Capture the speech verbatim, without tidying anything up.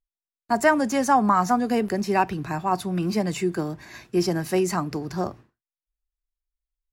那这样的介绍马上就可以跟其他品牌画出明显的区隔，也显得非常独特。